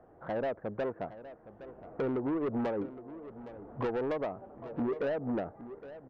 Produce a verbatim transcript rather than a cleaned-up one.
khayraadka dalka ee lagu idmaray gobolada iyo eedna